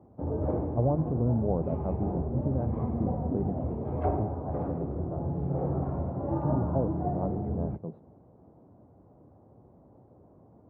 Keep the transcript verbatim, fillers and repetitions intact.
I wanted to learn more about how being an international student played into the success of academic environment. It can be hard for non-internationals